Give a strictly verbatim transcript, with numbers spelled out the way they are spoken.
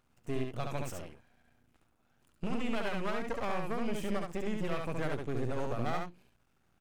tu rencontres ça. Nous dit Madame White, avant M. Martelly d'y rencontrer avec le président Obama,